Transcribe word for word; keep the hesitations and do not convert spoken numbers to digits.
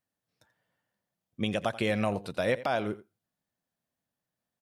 Minkä takia en ollut tätä epäily,